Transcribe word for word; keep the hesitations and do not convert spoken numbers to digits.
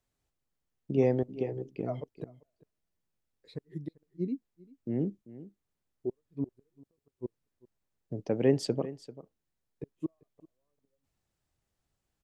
جامد جامد جامد احط جامد. شريحه جبنه كيري مم. ورشه موتزاريلا في الفرن. انت برنس بقى. تطلع